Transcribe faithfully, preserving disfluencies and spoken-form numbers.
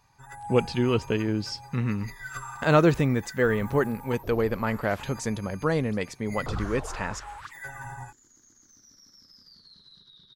what to-do list they use. Mm-hmm. Another thing that's very important with the way that Minecraft hooks into my brain and makes me want to do its task